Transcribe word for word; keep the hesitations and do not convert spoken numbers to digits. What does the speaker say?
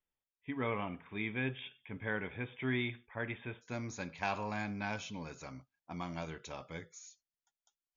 He wrote on cleavage, comparative history, party systems and Catalan nationalism, among other topics.